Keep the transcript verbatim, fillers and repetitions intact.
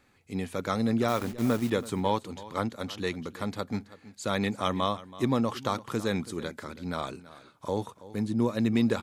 in den vergangenen Jahren immer wieder zu Mord- und Brandanschlägen bekannt hatten, seien in Armagh immer noch stark präsent, so der Kardinal, auch wenn sie nur eine Minderheit